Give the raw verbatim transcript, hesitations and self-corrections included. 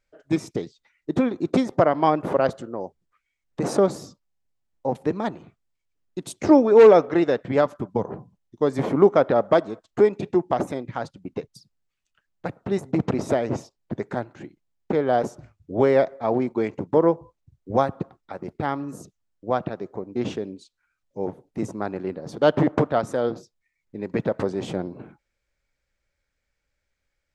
this stage, it, will, it is paramount for us to know the source of the money. It's true, we all agree that we have to borrow, because if you look at our budget, twenty-two percent has to be debt. But please be precise to the country. Tell us, where are we going to borrow? What are the terms? What are the conditions of this money lender, so that we put ourselves in a better position